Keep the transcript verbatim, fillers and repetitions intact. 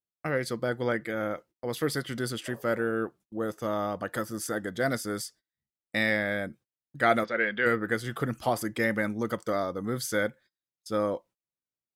All right, so back with like uh, I was first introduced to Street Fighter with uh my cousin's Sega Genesis, and God knows I didn't do it because you couldn't pause the game and look up the uh, the moveset. So